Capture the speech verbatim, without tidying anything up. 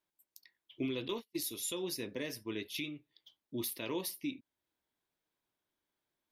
V mladosti so solze brez bolečin, v starosti